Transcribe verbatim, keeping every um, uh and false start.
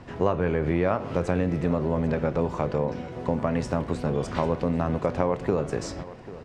ლაბელებია და ძალიან დიდი მადლობა მინდა გადაუხადო კომპანიის დამფუძნებელს ქალბატონ ნანუკა თავართქილაძეს.